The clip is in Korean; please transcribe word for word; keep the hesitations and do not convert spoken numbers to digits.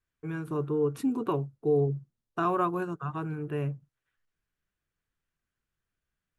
면서도 친구도 없고 나오라고 해서 나갔는데